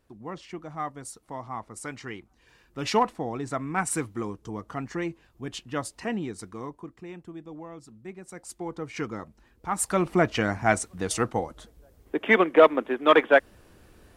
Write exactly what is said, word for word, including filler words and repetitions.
the worst sugar harvest for half a century. The shortfall is a massive blow to a country which just ten years ago could claim to be the world's biggest exporter of sugar. Pascal Fletcher has this report. The Cuban government is not exactly